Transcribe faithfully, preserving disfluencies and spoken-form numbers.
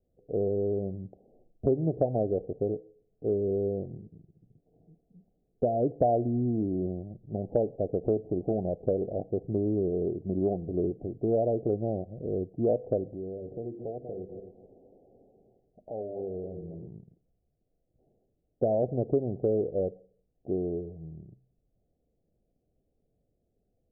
Øh, pengene kommer ikke af sig selv. Øh, der er ikke bare lige nogle folk, der kan få et telefonopkald og så smide et millionbeløb. Det er der ikke længere. Øh, de opkald bliver slet ikke foretaget. Og øh, der er også en erkendelse af, at øh,